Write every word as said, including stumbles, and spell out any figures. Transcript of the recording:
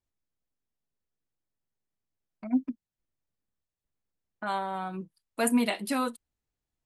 Ah, pues mira, yo